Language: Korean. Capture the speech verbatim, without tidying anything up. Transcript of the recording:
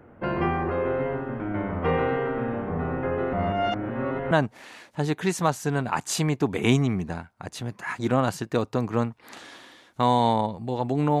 사실 크리스마스는 아침이 또 메인입니다. 아침에 딱 일어났을 때 어떤 그런 어 뭐가 몽롱